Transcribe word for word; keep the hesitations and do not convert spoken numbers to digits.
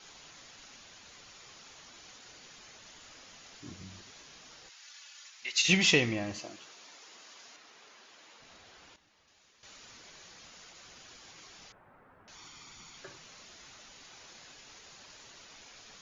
Geçici bir şey mi yani sence?